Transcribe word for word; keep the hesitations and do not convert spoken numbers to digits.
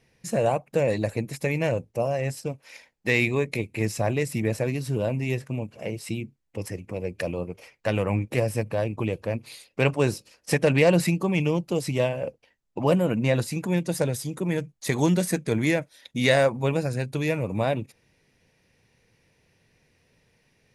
Se adapta, la gente está bien adaptada a eso. Te digo de que, que sales y ves a alguien sudando y es como, ay, sí, pues el, por el calor, calorón que hace acá en Culiacán. Pero pues se te olvida a los cinco minutos y ya, bueno, ni a los cinco minutos, a los cinco minutos, segundos se te olvida y ya vuelves a hacer tu vida normal.